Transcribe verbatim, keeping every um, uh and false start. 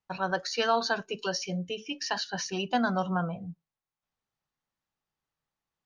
La redacció dels articles científics es faciliten enormement.